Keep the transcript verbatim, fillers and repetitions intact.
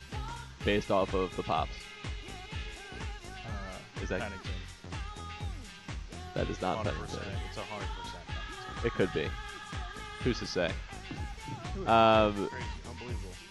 based off of the pops. Uh, Is that Pennington? That is not Pennington. It's a hundred percent Pennington. It could be. Who's to say? Um, Unbelievable.